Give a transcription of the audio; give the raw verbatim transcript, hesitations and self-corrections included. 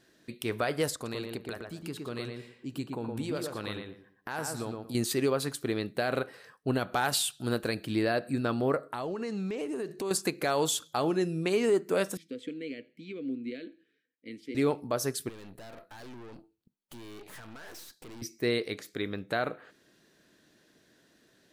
que vayas con él, que platiques con él y que convivas con él. Hazlo y en serio vas a experimentar una paz, una tranquilidad y un amor aún en medio de todo este caos, aún en medio de toda esta situación negativa mundial. En serio vas a experimentar algo que jamás creíste experimentar.